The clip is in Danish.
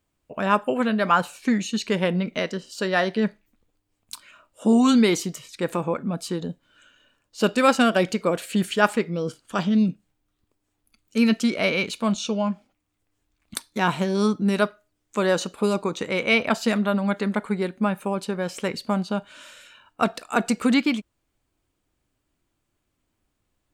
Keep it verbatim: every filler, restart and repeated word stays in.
Og jeg har brug for den der meget fysiske handling af det, så jeg ikke hovedmæssigt skal forholde mig til det. Så det var sådan et rigtig godt fif, jeg fik med fra hende. En af de A A-sponsorer, jeg havde netop, hvor jeg så prøvede at gå til A A og se, om der er nogle af dem, der kunne hjælpe mig i forhold til at være slagsponsor. Og, og det kunne de ikke